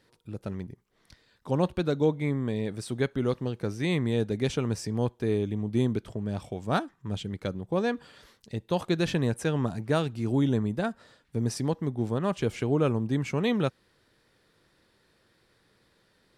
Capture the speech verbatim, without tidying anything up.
לתלמידים. עקרונות פדגוגיים וסוגי פעילויות מרכזיים, יהיה דגש על משימות לימודיים בתחומי החובה, מה שמיקדנו קודם, תוך כדי שנייצר מאגר גירוי למידה ומשימות מגוונות שיאפשרו ללומדים שונים